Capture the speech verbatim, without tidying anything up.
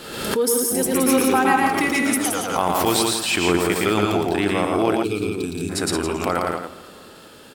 fost despre uzurparea puterii de stat. Am fost și voi fi împotriva oricărei tendințe de uzurparea